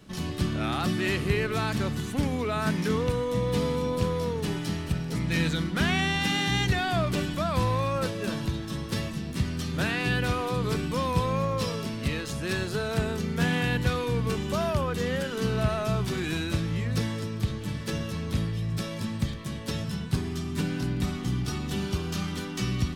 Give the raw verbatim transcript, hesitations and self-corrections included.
I behave like a fool, I know. There's a man overboard, man overboard. Yes, there's a man overboard in love with you.